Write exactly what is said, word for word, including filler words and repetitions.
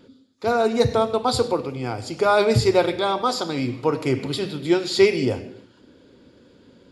Cada día está dando más oportunidades y cada vez se le reclama más a Medir. ¿Por qué? Porque es una institución seria.